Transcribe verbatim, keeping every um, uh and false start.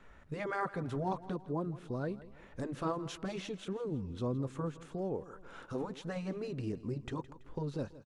The Americans walked up one flight and found spacious rooms on the first floor, of which they immediately took possession.